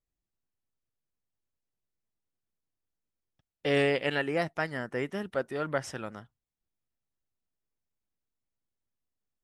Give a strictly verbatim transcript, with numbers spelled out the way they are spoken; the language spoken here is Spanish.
Eh, en la Liga de España, ¿te viste el partido del Barcelona?